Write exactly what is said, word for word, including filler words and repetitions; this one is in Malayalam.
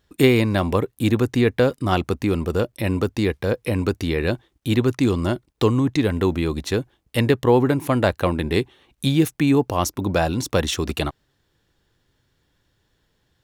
യു എ എൻ നമ്പർ ഇരുപത്തിയെട്ട് നാൽപ്പത്തിയൊമ്പത് എൺപത്തിയെട്ട് എൺപത്തിയേഴ് ഇരുപത്തിയൊന്ന് തൊണ്ണൂറ്റിരണ്ട് ഉപയോഗിച്ച് എന്റെ പ്രൊവിഡന്റ് ഫണ്ട് അക്കൗണ്ടിന്റെ E F P O passbook balance പരിശോധിക്കണം.